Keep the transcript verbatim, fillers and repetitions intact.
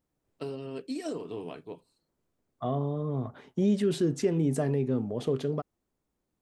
呃，一二我都有玩过。哦，一就是建立在那个魔兽争霸。